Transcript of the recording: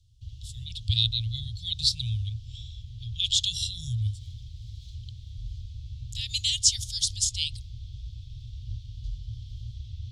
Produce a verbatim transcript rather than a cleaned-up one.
before I went to bed, you know, we record this in the morning, I watched a horror movie. I mean, that's your first mistake.